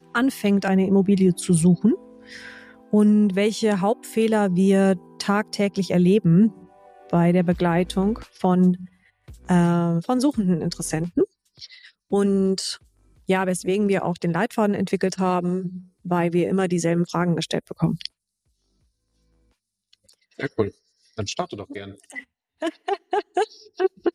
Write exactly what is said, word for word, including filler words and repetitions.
anfängt, eine Immobilie zu suchen und welche Hauptfehler wir tagtäglich erleben bei der Begleitung von, äh, von suchenden Interessenten. Und ja, weswegen wir auch den Leitfaden entwickelt haben, weil wir immer dieselben Fragen gestellt bekommen. Sehr cool. Dann starte doch gerne.